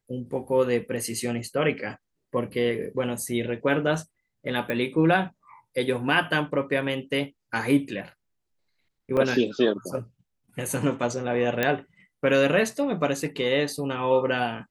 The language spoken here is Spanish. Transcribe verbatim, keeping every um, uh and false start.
un poco de precisión histórica, porque, bueno, si recuerdas, en la película ellos matan propiamente a Hitler. Y bueno, sí, es cierto. Eso, eso no pasa en la vida real. Pero de resto me parece que es una obra